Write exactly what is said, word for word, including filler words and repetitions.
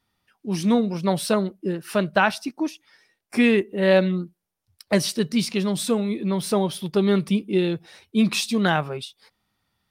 os números não são uh, fantásticos, que um, as estatísticas não são, não são absolutamente uh, inquestionáveis.